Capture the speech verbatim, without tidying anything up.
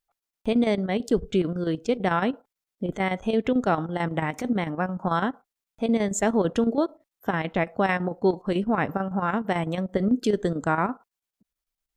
Thế nên mấy chục triệu người chết đói. Người ta theo Trung Cộng làm đại cách mạng văn hóa. Thế nên xã hội Trung Quốc phải trải qua một cuộc hủy hoại văn hóa và nhân tính chưa từng có.